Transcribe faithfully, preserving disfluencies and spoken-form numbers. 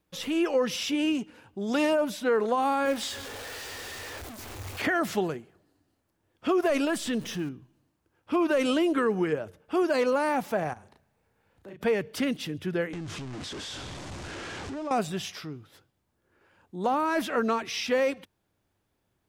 he or she lives their lives carefully, who they listen to, who they linger with, who they laugh at. They pay attention to their influences. Realize this truth. Lives are not shaped